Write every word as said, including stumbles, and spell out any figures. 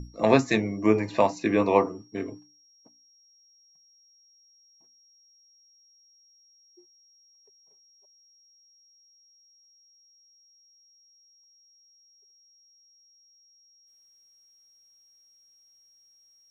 En vrai, c'était une bonne expérience, c'était bien drôle, mais bon.